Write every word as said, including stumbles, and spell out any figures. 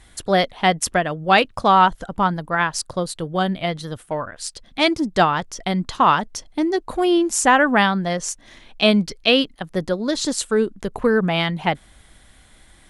Split had spread a white cloth upon the grass close to one edge of the forest. And Dot and Tot and the queen sat around this and ate of the delicious fruit the queer man had